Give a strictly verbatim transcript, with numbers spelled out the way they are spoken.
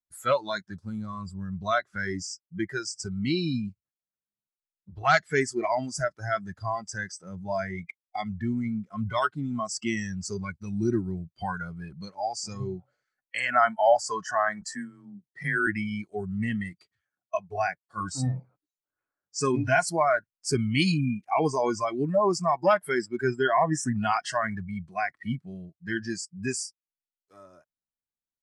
felt like the Klingons were in blackface, because to me, blackface would almost have to have the context of like, I'm doing, I'm darkening my skin, so like the literal part of it, but also, and I'm also trying to parody or mimic a black person. Mm. So mm. that's why, to me, I was always like, well, no, it's not blackface, because they're obviously not trying to be black people. They're just this uh,